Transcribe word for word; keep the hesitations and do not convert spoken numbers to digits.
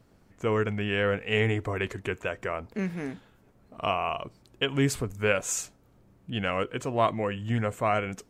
throw it in the air and anybody could get that gun. Mm-hmm. Uh, at least with this, you know, it's a lot more unified and it's